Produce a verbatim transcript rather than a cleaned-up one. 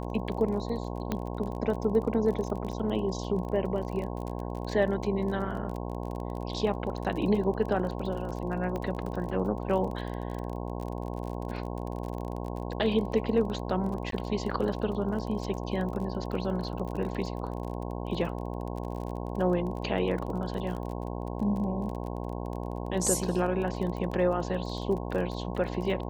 y tú conoces y tú tratas de conocer a esa persona y es súper vacía, o sea, no tiene nada que aportar. Y no digo que todas las personas tengan algo que aportarle a uno, pero hay gente que le gusta mucho el físico de las personas y se quedan con esas personas solo por el físico y ya no ven que hay algo más allá. Uh-huh. Entonces sí. La relación siempre va a ser súper superficial.